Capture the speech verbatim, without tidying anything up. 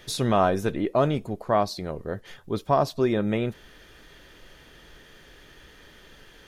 surmised that unequal crossing over was possibly a main